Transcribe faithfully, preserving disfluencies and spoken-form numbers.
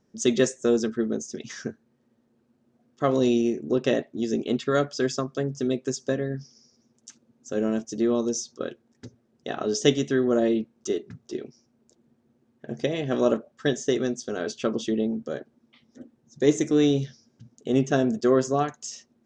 suggest those improvements to me. Probably look at using interrupts or something to make this better, so I don't have to do all this, but yeah, I'll just take you through what I did do. Okay, I have a lot of print statements when I was troubleshooting, but it's basically anytime the door is locked,